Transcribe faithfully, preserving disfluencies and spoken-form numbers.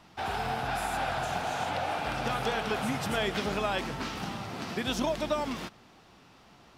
Daadwerkelijk niets mee te vergelijken. Dit is Rotterdam.